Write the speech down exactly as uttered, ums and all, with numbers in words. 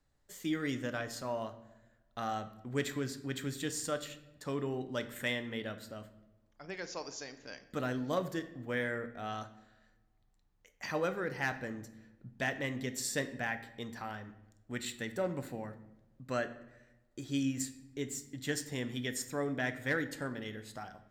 theory that I saw, uh, which was which was just such total like fan made up stuff. I think I saw the same thing. But I loved it where, uh, however it happened, Batman gets sent back in time, which they've done before, but he's it's just him. He gets thrown back very Terminator style.